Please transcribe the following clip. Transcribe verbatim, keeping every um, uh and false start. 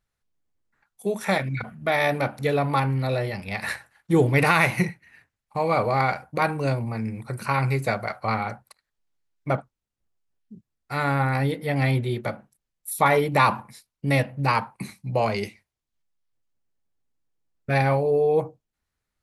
คู่แข่งแบบแบรนด์แบบเยอรมันอะไรอย่างเงี้ยอยู่ไม่ได้เพราะแบบว่าบ้านเมืองมันค่อนข้างที่จะแบบว่าแบบอ่ายังไงดีแบบไฟดับเน็ตดับบ่อยแล้ว